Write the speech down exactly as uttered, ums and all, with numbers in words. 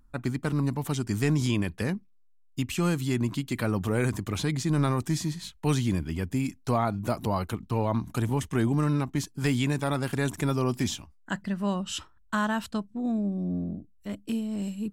επειδή παίρνω μια απόφαση ότι δεν γίνεται, η πιο ευγενική και καλοπροαίρετη προσέγγιση είναι να ρωτήσεις πώς γίνεται. Γιατί το, το, το, το ακριβώς προηγούμενο είναι να πεις δεν γίνεται, άρα δεν χρειάζεται και να το ρωτήσω. Ακριβώς. Άρα αυτό που ε, ε,